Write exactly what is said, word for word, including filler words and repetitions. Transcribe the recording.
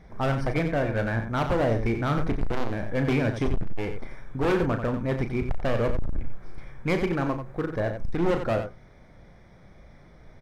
அதன் செகண்ட் டார்கெட்டான நாற்பதாயிரத்தி நானூற்றி முப்பது ரெண்டையும் அச்சீவ் பண்ணிட்டு கோல்டு மட்டும் நேற்றுக்கு பத்தாயிரம் ரூபாய். நேற்றுக்கு நம்ம கொடுத்த சில்வர் கால்